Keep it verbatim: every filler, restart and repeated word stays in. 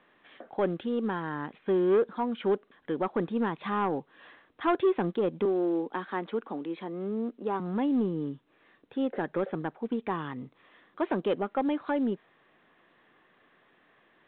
คนที่มาซื้อห้องชุดหรือว่าคนที่มาเช่าเท่าที่สังเกตดูอาคารชุดของดิฉันยังไม่มีที่จอดรถสำหรับผู้พิการก็สังเกตว่าก็ไม่ค่อยมี